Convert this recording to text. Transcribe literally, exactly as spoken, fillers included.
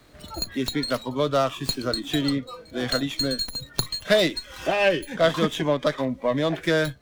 Jest piękna pogoda, wszyscy zaliczyli, dojechaliśmy. Hej! Hej! Każdy otrzymał taką pamiątkę.